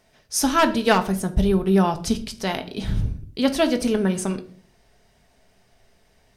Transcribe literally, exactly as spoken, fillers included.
så hade jag faktiskt en period där jag tyckte, jag tror att jag till och med liksom